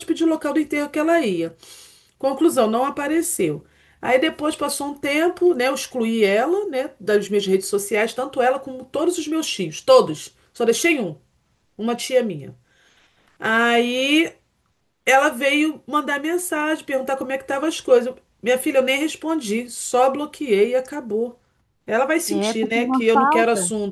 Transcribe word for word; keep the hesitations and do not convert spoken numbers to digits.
pedir o local do enterro que ela ia. Conclusão, não apareceu. Aí depois passou um tempo, né? Eu excluí ela, né? Das minhas redes sociais, tanto ela como todos os meus tios, todos. Só deixei um, uma tia minha. Aí ela veio mandar mensagem, perguntar como é que estavam as coisas. Minha filha, eu nem respondi, só bloqueei e acabou. Ela vai É sentir, porque né, que não eu não quero falta. assunto.